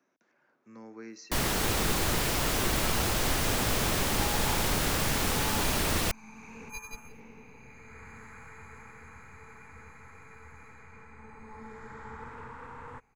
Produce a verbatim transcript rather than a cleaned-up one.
новые серии.